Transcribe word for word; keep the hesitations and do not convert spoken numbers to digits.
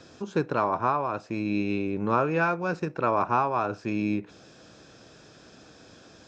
se trabajaba, si no había agua, se trabajaba, si